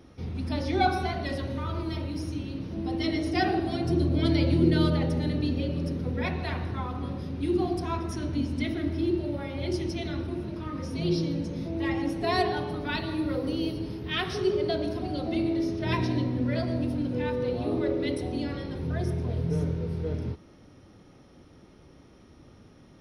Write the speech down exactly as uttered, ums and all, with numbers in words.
Because you're upset, there's a problem that you see, but then instead of going to the one that you know that's going to be able to correct that problem, you go talk to these different people or entertain unfruitful conversations that instead of providing you relief, actually end up becoming a bigger distraction and derailing you from the path that you were meant to be on in the first place.